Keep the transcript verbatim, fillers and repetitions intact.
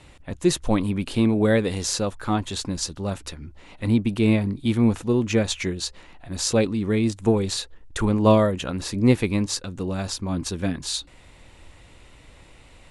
At this point, he became aware that his self-consciousness had left him, and he began, even with little gestures and a slightly raised voice, to enlarge on the significance of the last month's events.